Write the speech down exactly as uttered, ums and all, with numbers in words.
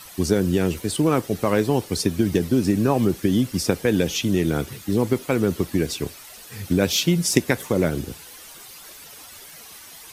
aux Indiens. Je fais souvent la comparaison entre ces deux. Il y a deux énormes pays qui s'appellent la Chine et l'Inde. Ils ont à peu près la même population. La Chine, c'est quatre fois l'Inde.